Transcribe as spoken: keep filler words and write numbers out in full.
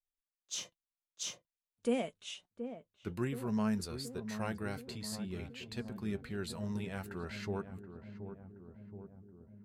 ch, ch, ditch, ditch. The Breve reminds us that trigraph T C H typically appears only after a short